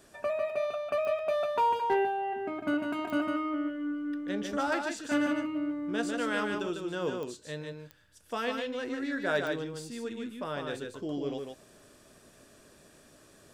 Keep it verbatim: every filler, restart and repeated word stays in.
And try just kind of messing around with those notes and finding, let your ear guide you and see what you find as a cool little